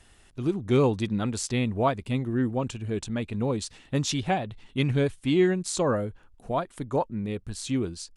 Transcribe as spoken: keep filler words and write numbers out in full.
The little girl didn't understand why the kangaroo wanted her to make a noise, and she had, in her fear and sorrow, quite forgotten their pursuers.